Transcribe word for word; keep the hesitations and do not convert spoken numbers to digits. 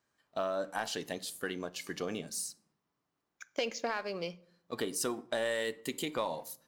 Uh, Ashley, thanks very much for joining us. Thanks for having me. Okay, so uh, to kick off,